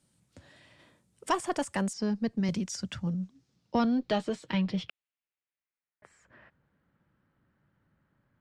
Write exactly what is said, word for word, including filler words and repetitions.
Was hat das Ganze mit Maddie zu tun? Und das ist eigentlich